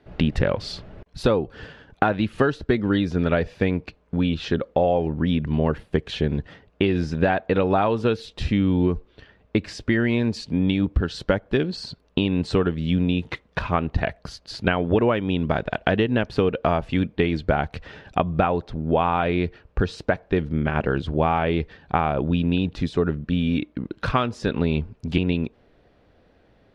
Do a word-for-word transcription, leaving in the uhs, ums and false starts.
details. So uh, the first big reason that I think we should all read more fiction is that it allows us to experience new perspectives in sort of unique contexts. Now, what do I mean by that? I did an episode uh, a few days back about why perspective matters, why uh, we need to sort of be constantly gaining